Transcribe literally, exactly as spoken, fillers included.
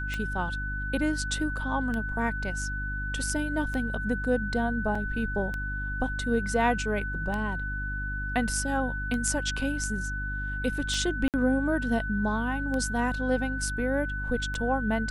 she thought. It is too common a practice, to say nothing of the good done by people, but to exaggerate the bad. And so, in such cases, if it should be rumored that mine was that living spirit which tormented